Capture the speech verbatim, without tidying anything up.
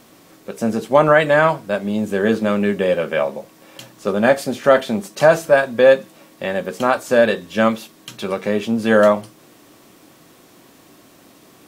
But since it's one right now, that means there is no new data available. So the next instructions test that bit, and if it's not set, it jumps to location zero.